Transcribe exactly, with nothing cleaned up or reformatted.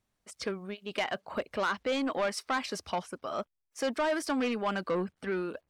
to really get a quick lap in or as fresh as possible. So drivers don't really want to go through